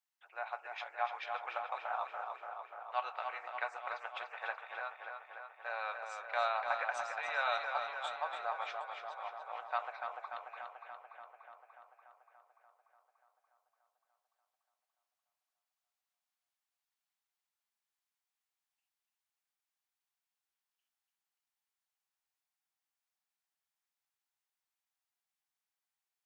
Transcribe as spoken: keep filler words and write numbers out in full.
هتلاقي حد بيشجعك ويشدك كل النهارده تمرين كذا فلازم تشد حيلك كده. بس كحاجه اساسيه لحد من صحابي لا ما شفتش بصراحه. لو انت عندك عندك